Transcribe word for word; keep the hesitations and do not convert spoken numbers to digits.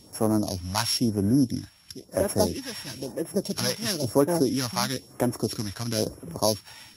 sondern auch massive Lügen erzählt. Das, das ist es ja. Das ist eine totalitäre. Ich wollte zu Ihrer Frage ganz kurz kommen, ich komme da drauf.